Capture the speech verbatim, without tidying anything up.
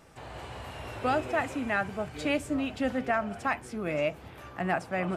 Both taxis now, they're both chasing each other down the taxiway, and that's very much